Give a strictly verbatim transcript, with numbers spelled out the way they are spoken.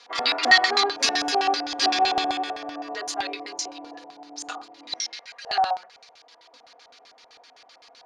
That's how you continue the song. Um,